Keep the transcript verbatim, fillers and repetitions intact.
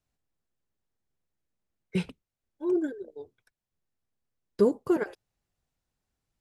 え、そうなの？どっから？